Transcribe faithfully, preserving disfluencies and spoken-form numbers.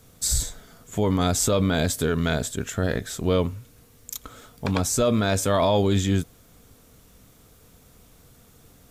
for my Submaster and master tracks. Well, on my Submaster I always use